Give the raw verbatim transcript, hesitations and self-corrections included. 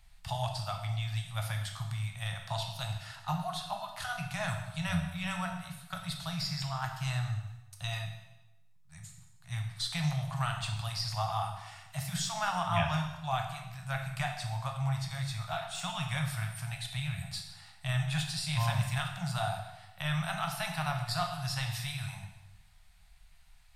part of that. We knew that U F Os could be a possible thing. I would, I would kind of go. You know, you know when you've got these places like um, uh, uh, Skinwalker Ranch and places like that. If there was somewhere like yeah. that, like it, that I could get to, or got the money to go to, I'd surely go for it for an experience, um, just to see if oh. anything happens there. Um, and I think I'd have exactly the same feeling